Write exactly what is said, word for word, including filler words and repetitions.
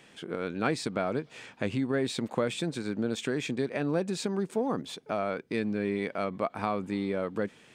uh, nice about it. Uh, he raised some questions, his administration did, and led to some reforms uh, in the uh, how the uh, red